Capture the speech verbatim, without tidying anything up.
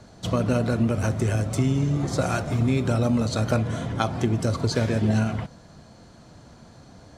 Waspada dan berhati-hati saat ini dalam melaksanakan aktivitas kesehariannya.